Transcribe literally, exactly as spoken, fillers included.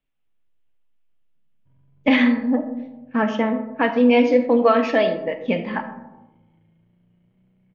好山，好，这应该是风光摄影的天堂。